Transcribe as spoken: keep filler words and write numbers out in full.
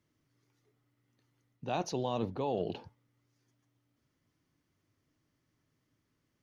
That's a lot of gold.